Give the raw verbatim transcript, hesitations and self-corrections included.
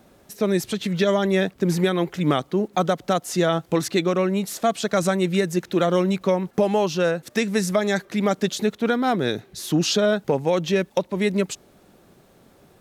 Z strony jest przeciwdziałanie tym zmianom klimatu, adaptacja polskiego rolnictwa, przekazanie wiedzy, która rolnikom pomoże w tych wyzwaniach klimatycznych, które mamy. Susze, powodzie, odpowiednio